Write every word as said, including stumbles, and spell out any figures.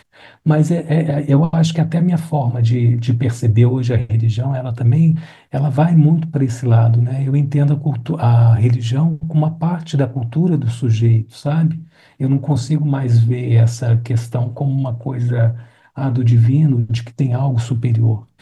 Mas é, é- é- eu acho que até a minha forma de, de perceber hoje a religião, ela também, ela vai muito para esse lado, né? Eu entendo a, cultu- a religião como uma parte da cultura do sujeito, sabe? Eu não consigo mais ver essa questão como uma coisa, ah, do divino, de que tem algo superior.